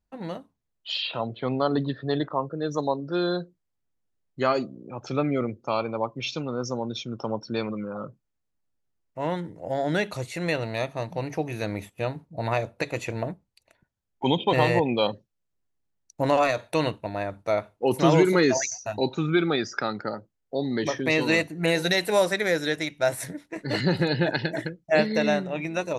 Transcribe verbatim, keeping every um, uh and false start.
mı? Şampiyonlar Ligi finali kanka ne zamandı? Ya hatırlamıyorum tarihine bakmıştım da ne zamandı şimdi tam hatırlayamadım ya. Onun, onu kaçırmayalım ya kanka. Onu çok izlemek istiyorum. Onu hayatta kaçırmam. Unutma kanka Ee, onu da. Onu hayatta unutmam hayatta. Sınav otuz bir olsa sınava Mayıs. gitmem. otuz bir Mayıs kanka. on beş Bak gün sonra. mezuniyet, mezuniyetim olsaydı mezuniyete gitmezdim. Ertelen. O gün zaten